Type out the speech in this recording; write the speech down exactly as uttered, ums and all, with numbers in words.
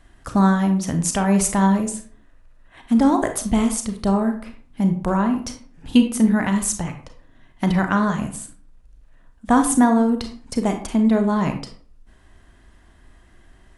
climes and starry skies, and all that's best of dark and bright meets in her aspect and her eyes, thus mellowed to that tender light.